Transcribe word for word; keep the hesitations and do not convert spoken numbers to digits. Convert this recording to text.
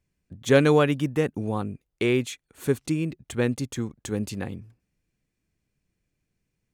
ꯖꯅꯨꯋꯥꯔꯤꯒꯤ date one as fifteen twenty two twenty nine